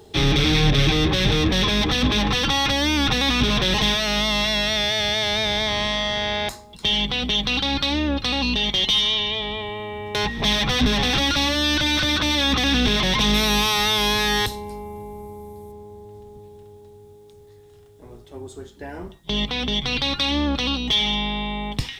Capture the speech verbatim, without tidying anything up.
Toggle switch down.